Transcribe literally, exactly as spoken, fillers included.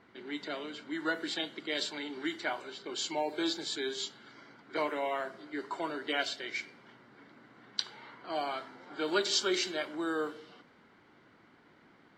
And retailers, we represent the gasoline retailers, those small businesses that are your corner gas station. Uh, the legislation that we're